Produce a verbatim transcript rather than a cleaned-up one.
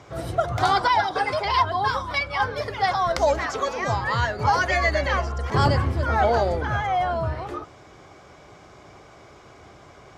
맞아요. 근데 제가 너무 팬이었는데 저 어디 찍어준 거야? 아 여기. 아 네네네네 진짜. 아 네 잠시만요. 감사해요.